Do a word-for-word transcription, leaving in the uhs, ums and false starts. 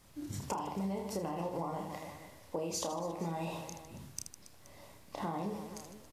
five minutes and I don't want to waste all of my time.